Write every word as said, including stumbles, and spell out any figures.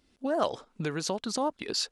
Well, the result is obvious.